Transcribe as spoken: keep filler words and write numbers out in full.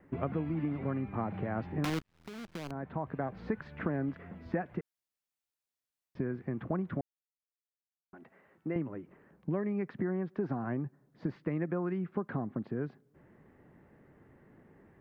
of the Leading Learning Podcast, and and I talk about six trends set to in twenty twenty, namely learning experience design, sustainability for conferences,